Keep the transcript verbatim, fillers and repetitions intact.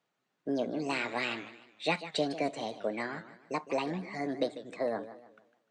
Những là vàng rắc trên cơ thể của nó lấp lánh hơn bình thường.